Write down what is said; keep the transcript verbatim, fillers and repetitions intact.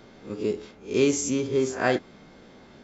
Okay, A C H I